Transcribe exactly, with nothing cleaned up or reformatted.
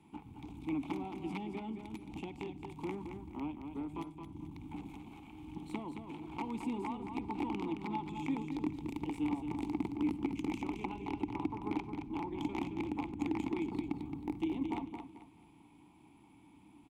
He's gonna pull out his handgun, check it, clear, alright, verify. So, what we see a lot of people doing when they come out to shoot is that we, we showed you how to get the proper grip, now we're going to show you how to get the proper trigger squeeze. The improper